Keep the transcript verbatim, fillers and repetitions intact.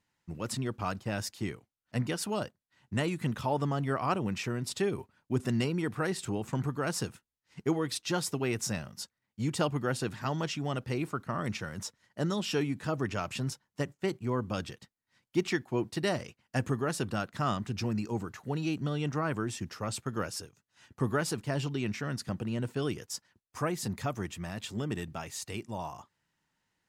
what's in your podcast queue. And guess what? Now you can call them on your auto insurance too with the Name Your Price tool from Progressive. It works just the way it sounds. You tell Progressive how much you want to pay for car insurance, and they'll show you coverage options that fit your budget. Get your quote today at Progressive dot com to join the over twenty-eight million drivers who trust Progressive. Progressive Casualty Insurance Company and Affiliates. Price and coverage match limited by state law.